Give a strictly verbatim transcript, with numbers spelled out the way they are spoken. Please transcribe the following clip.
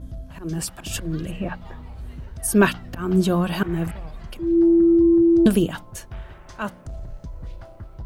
hennes personlighet. Smärtan gör henne vaken. Du vet att